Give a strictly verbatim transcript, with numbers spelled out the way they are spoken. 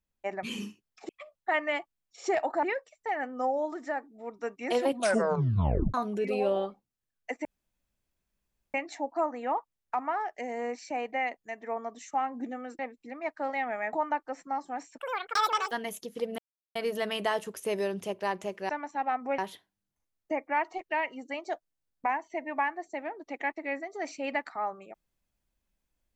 diyelim. Hani şey o kadar diyor ki sana ne olacak burada diye Evet çok sorular andırıyor. seni çok alıyor ama e, şeyde nedir onun adı şu an günümüzde bir film yakalayamıyorum. Yani on dakikasından sonra Ben eski filmleri izlemeyi daha çok seviyorum tekrar tekrar. sıkılıyor. Mesela ben böyle tekrar tekrar izleyince ben seviyorum ben de seviyorum da tekrar tekrar izleyince de şey de kalmıyor.